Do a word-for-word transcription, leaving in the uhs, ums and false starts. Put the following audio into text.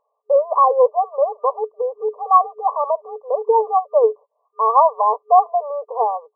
एहि आयोजन में बहुत बेसी खिलाड़ी के आमंत्रित नहीं कयल जाइत अछि। अहाँ वास्तव में नीक हैब।